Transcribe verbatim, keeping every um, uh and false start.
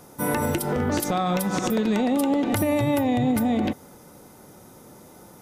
सांस लेते हैं